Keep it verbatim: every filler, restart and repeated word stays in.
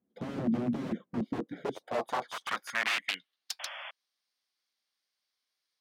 тойрон дэндүү их болоод дахиж тооцоолж чадсангүй гэв.